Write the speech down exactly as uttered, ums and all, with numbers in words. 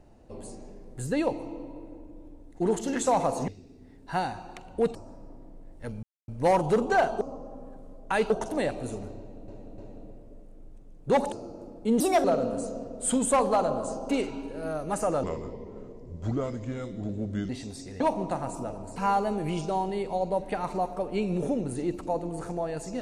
Bizda yo'q. Urug'chilik sohasi. Ha, o't bordirda ayt o'qitmayapmiz uni. Doktor, injenerlarimiz, suvsozlarimiz, masalalar. Bularga ham urg'u berishimiz kerak. Yo'q, mutaxassislarimiz. Ta'lim, vijdoniy, odobga, axloqqa eng muhim bizning e'tiqodimiz himoyasiga